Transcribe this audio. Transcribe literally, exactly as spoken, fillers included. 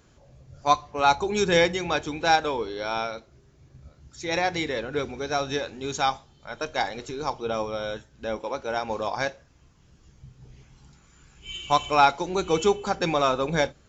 Hoặc là cũng như thế nhưng mà chúng ta đổi uh, xê ét ét đi để nó được một cái giao diện như sau. À, tất cả những cái chữ học từ đầu đều có background màu đỏ hết. Hoặc là cũng cái cấu trúc hát tê em lờ giống hệt